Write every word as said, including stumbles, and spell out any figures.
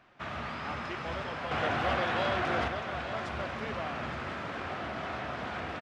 Aquí podemos contemplar el gol desde otra perspectiva.